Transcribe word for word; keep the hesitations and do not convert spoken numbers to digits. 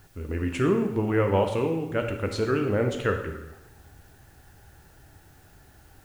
That may be true, but we have also got to consider the man's character.